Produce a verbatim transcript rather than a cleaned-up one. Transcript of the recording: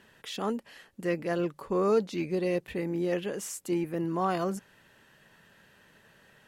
شاند دگل کو جیگر پریمیر ستیون مایلز